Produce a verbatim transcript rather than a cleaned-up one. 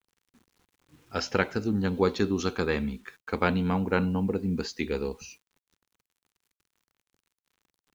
Es tracta d'un llenguatge d'ús acadèmic, que va animar un gran nombre d'investigadors.